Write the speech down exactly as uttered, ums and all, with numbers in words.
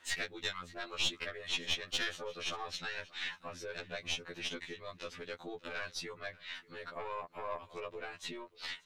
cél ugyanaz, nem a sikerélésén célfontosan használják az ebben is őket is tök így mondtad, hogy a kooperáció meg, meg a, a kollaboráció.